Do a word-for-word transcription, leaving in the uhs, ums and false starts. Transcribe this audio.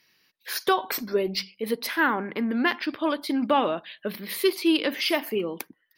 Stocksbridge is a town in the Metropolitan Borough of the City of Sheffield.